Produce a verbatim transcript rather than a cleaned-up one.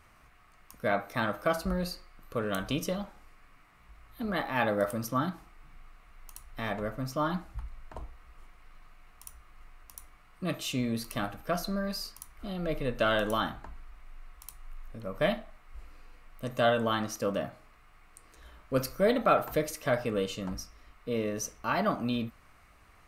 grab count of customers, put it on detail. I'm going to add a reference line. Add reference line. I'm going to choose count of customers and make it a dotted line. Click OK. That dotted line is still there. What's great about fixed calculations is I don't need